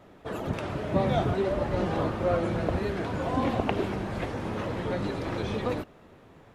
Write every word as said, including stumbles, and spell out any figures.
Правильное время.